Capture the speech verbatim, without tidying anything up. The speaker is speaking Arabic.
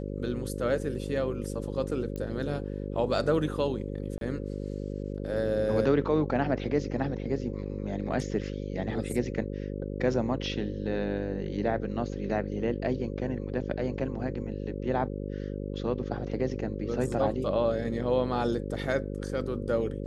بالمستويات اللي فيها والصفقات اللي بتعملها هو بقى دوري قوي يعني فاهم. آه هو دوري قوي. وكان احمد حجازي كان احمد حجازي م- يعني مؤثر فيه. يعني احمد بس حجازي كان كذا ماتش ال- يلعب النصر يلعب الهلال، ايا كان المدافع ايا كان المهاجم اللي بيلعب قصاده، فاحمد حجازي كان بيسيطر بالظبط عليه. اه يعني هو مع الاتحاد خدوا الدوري،